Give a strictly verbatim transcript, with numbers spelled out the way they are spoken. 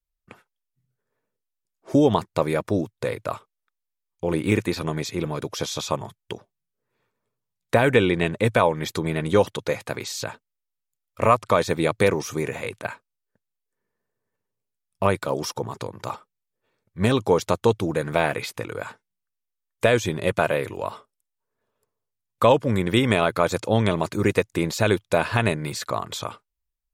Huomattavia puutteita oli irtisanomisilmoituksessa sanottu. Täydellinen epäonnistuminen johtotehtävissä. Ratkaisevia perusvirheitä. Aika uskomatonta. Melkoista totuuden vääristelyä. Täysin epäreilua. Kaupungin viimeaikaiset ongelmat yritettiin sälyttää hänen niskaansa.